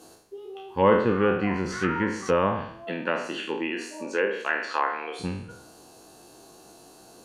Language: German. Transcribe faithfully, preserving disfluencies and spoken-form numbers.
Heute wird dieses Register, in das sich Lobbyisten selbst eintragen müssen,